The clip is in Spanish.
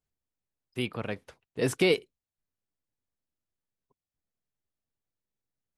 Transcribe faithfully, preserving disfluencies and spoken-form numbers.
Sí, correcto. Es que